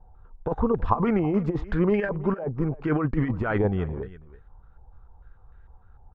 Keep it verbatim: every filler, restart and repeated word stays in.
কখনো ভাবিনি যে স্ট্রিমিং অ্যাপগুলো একদিন কেবল টিভির জায়গা নিয়ে নেবে।